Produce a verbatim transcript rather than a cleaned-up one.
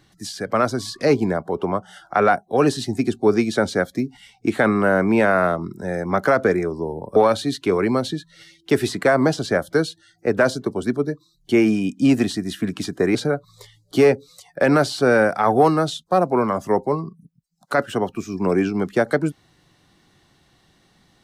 της Επανάστασης έγινε απότομα, αλλά όλες οι συνθήκες που οδήγησαν σε αυτή είχαν μια ε, μακρά περίοδο όασης και ορίμανσης και φυσικά μέσα σε αυτές εντάσσεται οπωσδήποτε και η ίδρυση της φιλικής εταιρείας και ένας ε, αγώνας πάρα πολλών ανθρώπων, κάποιους από αυτούς τους γνωρίζουμε πια, κάποιους